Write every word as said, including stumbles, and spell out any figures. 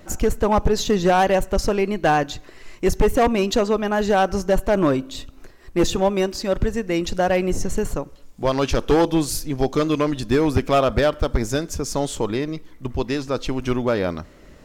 que estão a prestigiar esta solenidade, especialmente aos homenageados desta noite. Neste momento, o senhor presidente dará início à sessão. Boa noite a todos. Invocando o nome de Deus, declaro aberta a presente sessão solene do Poder Legislativo de Uruguaiana.